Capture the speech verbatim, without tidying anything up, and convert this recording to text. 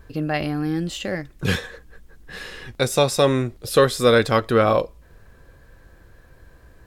Taken by aliens, sure. I saw some sources that I talked about